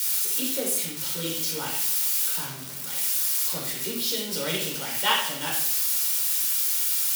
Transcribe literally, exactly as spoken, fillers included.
So if there's complete like, um, like contradictions or anything like that, then that's